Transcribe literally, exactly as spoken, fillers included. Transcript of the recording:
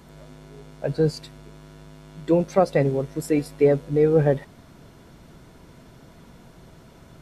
I just don't trust anyone who says they've never had